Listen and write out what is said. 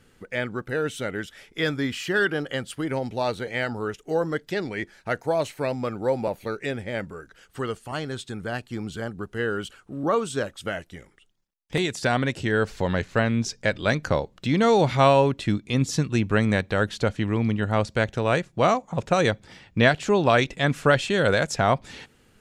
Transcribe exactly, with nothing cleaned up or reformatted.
and repair centers in the Sheridan and Sweet Home Plaza Amherst or McKinley across from Monroe Muffler in Hamburg. For the finest in vacuums and repairs, Rosex Vacuums. Hey, it's Dominic here for my friends at Lenco. Do you know how to instantly bring that dark, stuffy room in your house back to life? Well, I'll tell you. Natural light and fresh air, that's how.